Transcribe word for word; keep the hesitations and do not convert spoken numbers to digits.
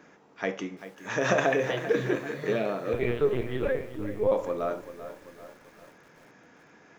hiking. Hiking. Yeah. Okay. So maybe like we go out for lunch.